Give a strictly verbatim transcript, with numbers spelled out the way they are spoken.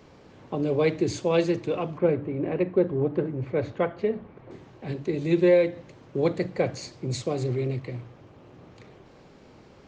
on the way to Schweizer to upgrade the inadequate water infrastructure and to alleviate water cuts in Schweizer-Reneke.